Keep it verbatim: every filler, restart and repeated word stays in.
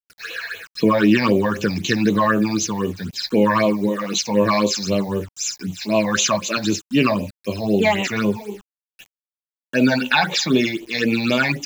So, I, yeah, I worked in kindergartens, I worked in storehouse, storehouses, I worked in flower shops. I just, you know, the whole yeah. drill. And then actually in nineteen